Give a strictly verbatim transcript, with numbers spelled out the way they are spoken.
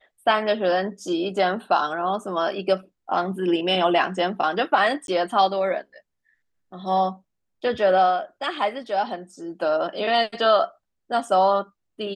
三个学生挤一间房，然后什么一个房子里面有两间房，就反正挤了超多人的，然后就觉得，但还是觉得很值得，因为就那时候第